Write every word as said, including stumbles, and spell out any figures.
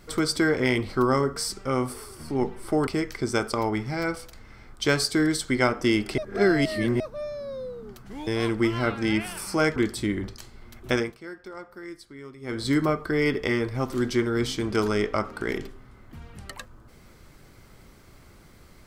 Twister and Heroics of forward kick, because that's all we have. Jesters, we got the carry, and we have the Flexibility. And then character upgrades, we only have Zoom upgrade and health regeneration delay upgrade.